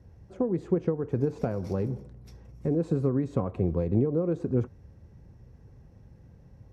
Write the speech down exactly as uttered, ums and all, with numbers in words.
That's where we switch over to this style blade, and this is the resaw king blade. And you'll notice that there's